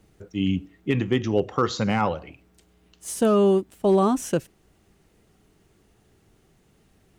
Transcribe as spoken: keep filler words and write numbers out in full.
the individual personality. So philosophy